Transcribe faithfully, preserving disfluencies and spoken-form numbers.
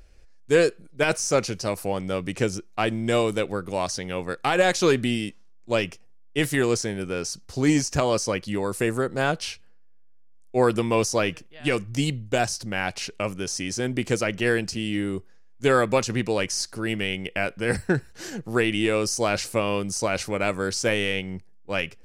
That that's such a tough one though, because I know that we're glossing over. I'd actually be like, if you're listening to this, please tell us like your favorite match or the most like, yeah. you know, the best match of the season, because I guarantee you there are a bunch of people like screaming at their radio slash phone slash whatever saying like,